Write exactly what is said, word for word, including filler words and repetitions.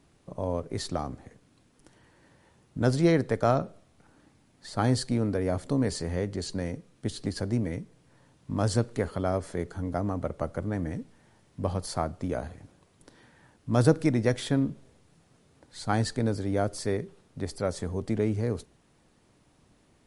और इस्लाम है। नज़रिया इर्तिका साइंस की उन दरियाफ्तों में से है जिसने पिछली सदी में मज़हब के ख़िलाफ़ एक हंगामा बर्पा करने में बहुत साथ दिया है। मज़हब की रिजेक्शन साइंस के नज़रियात से जिस तरह से होती रही है, उस